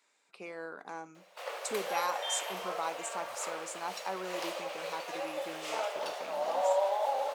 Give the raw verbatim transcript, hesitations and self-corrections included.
care um, to adapt and provide this type of service. And I, I really do think they're happy to be doing that for their families.